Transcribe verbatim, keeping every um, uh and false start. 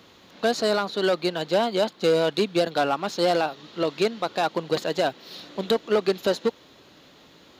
Oke, saya langsung login aja ya. Jadi biar nggak lama saya login pakai akun Ghost aja. Untuk login Facebook